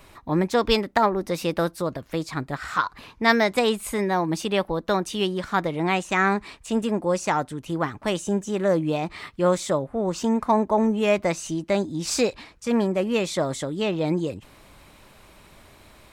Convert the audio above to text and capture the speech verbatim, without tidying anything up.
我们周边的道路这些都做得非常的好。那么这一次呢，我们系列活动七月一号的仁爱乡清境国小主题晚会星际乐园，有守护星空公约的熄灯仪式，知名的乐手守夜人演